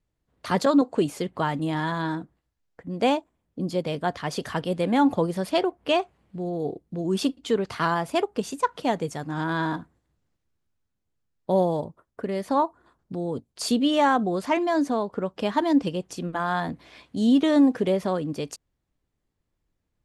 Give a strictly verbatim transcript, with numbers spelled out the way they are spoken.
다져놓고 있을 거 아니야. 근데 이제 내가 다시 가게 되면 거기서 새롭게 뭐, 뭐 의식주를 다 새롭게 시작해야 되잖아. 어, 그래서 뭐 집이야 뭐 살면서 그렇게 하면 되겠지만 일은 그래서 이제